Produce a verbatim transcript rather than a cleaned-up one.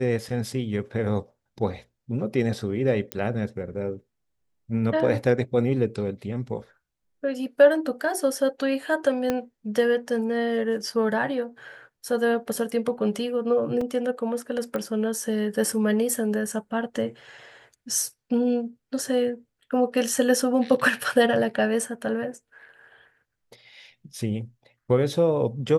sencillo, pero pues uno tiene su vida y planes, ¿verdad? No puede Ah, estar disponible todo el tiempo. pues sí, pero en tu caso, o sea, tu hija también debe tener su horario, o sea, debe pasar tiempo contigo. No, no entiendo cómo es que las personas se deshumanizan de esa parte. Es, mm, no sé, como que se le sube un poco el poder a la cabeza, tal vez. Sí, por eso yo